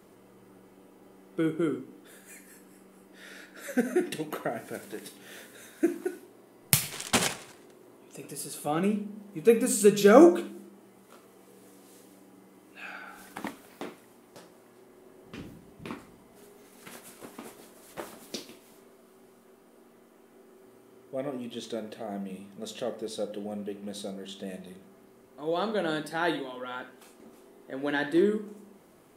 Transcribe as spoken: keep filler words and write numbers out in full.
Boo-hoo. Don't cry about it. You think this is funny? You think this is a joke? Why don't you just untie me? Let's chalk this up to one big misunderstanding. Oh, I'm gonna untie you, all right. And when I do,